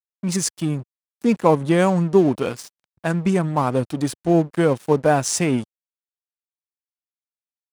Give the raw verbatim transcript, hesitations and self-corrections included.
Missus King, think of your own daughters and be a mother to this poor girl for their sake."